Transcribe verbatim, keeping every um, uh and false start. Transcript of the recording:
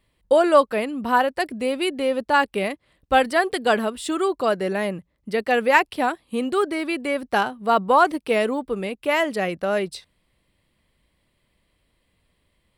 ओ लोकनि भारतक देवी देवताकेँ प्रजन्त गढ़ब शुरू कऽ देलनि जकर व्याख्या हिन्दू देवी देवता वा बोद्ध केँ रूपमे कयल जाइत अछि।